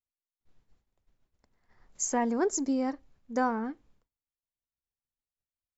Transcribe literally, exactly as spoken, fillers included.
салют сбер да